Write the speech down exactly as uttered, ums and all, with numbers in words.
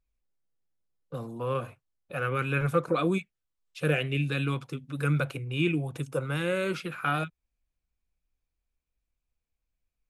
والله انا بقى اللي انا فاكره قوي شارع النيل ده، اللي هو بتبقى جنبك النيل وتفضل ماشي لحد.